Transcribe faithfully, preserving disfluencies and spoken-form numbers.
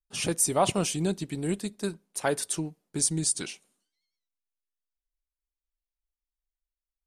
Schätzt die Waschmaschine die benötigte Zeit zu pessimistisch?